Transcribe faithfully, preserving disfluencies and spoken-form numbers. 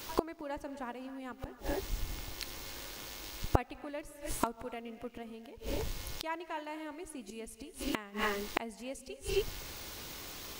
आपको मैं पूरा समझा रही हूँ। यहाँ पर पर्टिकुलर्स आउटपुट एंड इनपुट रहेंगे। क्या निकालना है हमें? सी G S T and S G S T.